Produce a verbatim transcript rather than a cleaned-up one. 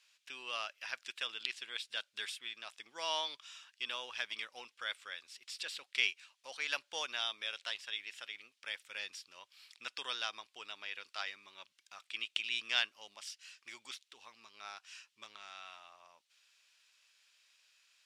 to uh, I have to tell the listeners that there's really nothing wrong, you know, having your own preference. It's just okay. Okay lang po na meron tayong sarili-sariling preference, no? Natural lamang po na mayroon tayong mga uh, kinikilingan o mas nagugustuhang mga mga